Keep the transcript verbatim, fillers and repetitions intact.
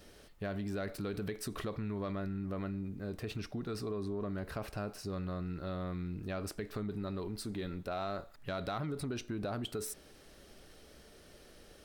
ja, wie gesagt, Leute wegzukloppen, nur weil man, weil man äh, technisch gut ist oder so oder mehr Kraft hat, sondern ähm, ja, respektvoll miteinander umzugehen. Und da, ja, da haben wir zum Beispiel, da habe ich das